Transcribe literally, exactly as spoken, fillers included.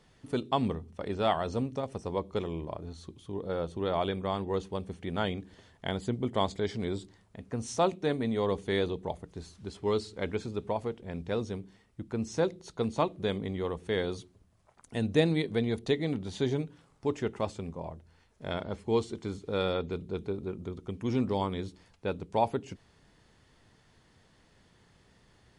Fill अम्र फ़इज़ा अज़मता फ़तवक्कल Allah. This is Surah Al Imran, verse one fifty-nine, and a simple translation is, and consult them in your affairs, O Prophet. This, this verse addresses the Prophet and tells him, you consult, consult them in your affairs, and then we, when you have taken a decision, put your trust in God. Uh, of course, it is uh, the, the, the, the, the conclusion drawn is that the Prophet should